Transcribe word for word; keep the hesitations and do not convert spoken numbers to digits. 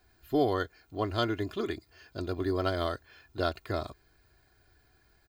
for one hundred including on W N I R dot com.